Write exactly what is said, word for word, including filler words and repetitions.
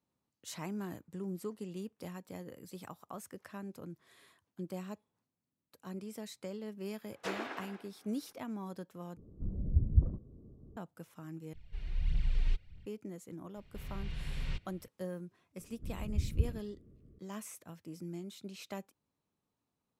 scheinbar Blum so geliebt, der hat ja sich auch ausgekannt und, und der hat an dieser Stelle wäre er eigentlich nicht ermordet worden. Urlaub gefahren wird. Beten ist in Urlaub gefahren und ähm, es liegt ja eine schwere Last auf diesen Menschen, die Stadt